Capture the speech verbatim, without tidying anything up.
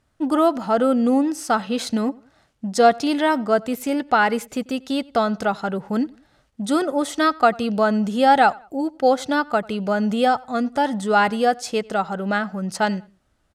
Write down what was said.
म्यान्ग्रोभहरू नुन सहिष्णु, जटिल र गतिशील पारिस्थितिकी तन्त्रहरू हुन् जुन उष्णकटिबन्धीय र उपोष्णकटिबन्धीय अन्तर ज्वारीय क्षेत्रहरूमा हुन्छन्।